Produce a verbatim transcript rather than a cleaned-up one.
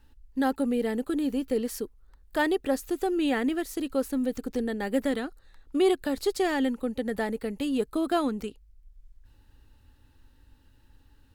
నాకు మీరనుకునేది తెలుసు, కానీ ప్రస్తుతం మీ యానివర్సరీ కోసం వెతుకుతున్న నగ ధర మీరు ఖర్చు చేయాలనుకుంటున్న దానికంటే ఎక్కువగా ఉంది.